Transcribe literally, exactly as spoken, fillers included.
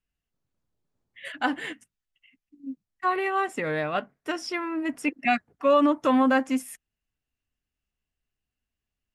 あ、疲れますよね。私も別に学校の友達